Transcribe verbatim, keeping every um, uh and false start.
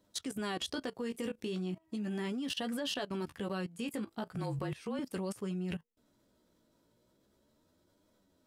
знают, что такое терпение. Именно они шаг за шагом открывают детям окно в большой взрослый мир.